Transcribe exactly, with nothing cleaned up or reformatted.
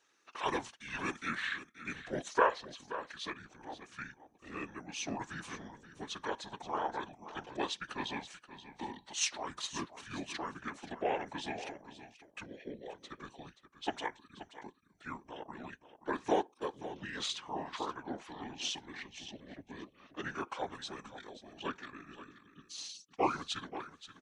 kind of even-ish in both facets, because like you said, even on the feet. And it was sort of even once it got to the ground, I think less because of because of the, the strikes that Fields trying to get for the bottom, because those don't, those don't do a whole lot typically. Sometimes they do, sometimes but here, not really. But I thought at least her trying to go for those submissions was a little bit. Then you got Cummings landing the elbows. I get it. It's arguments either way.